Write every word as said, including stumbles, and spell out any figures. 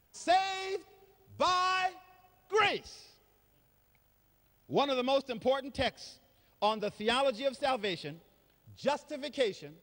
Saved by grace. One of the most important texts on the theology of salvation, justification,